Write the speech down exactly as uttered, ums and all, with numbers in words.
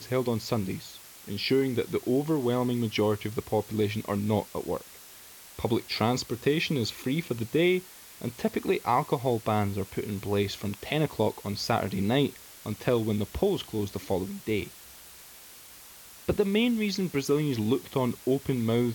held on Sundays, ensuring that the overwhelming majority of the population are not at work. Public transportation is free for the day, and typically alcohol bans are put in place from ten o'clock on Saturday night until when the polls close the following day. But the main reason Brazilians looked on open-mouthed